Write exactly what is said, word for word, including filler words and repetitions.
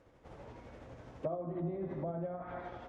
Tahun ini sebanyak